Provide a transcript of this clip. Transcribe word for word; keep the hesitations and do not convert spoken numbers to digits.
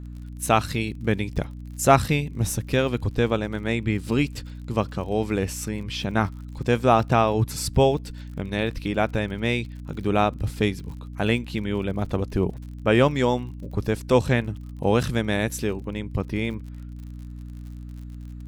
צחי בניטה. צחי מסקר וכותב על אם אם איי בעברית כבר קרוב ל-עשרים שנה. כותב באתר ערוץ הספורט ומנהל את קהילת ה-אם אם איי הגדולה בפייסבוק. הלינקים יהיו למטה בתיאור. ביום יום הוא כותב תוכן, עורך ומייעץ לארגונים פרטיים,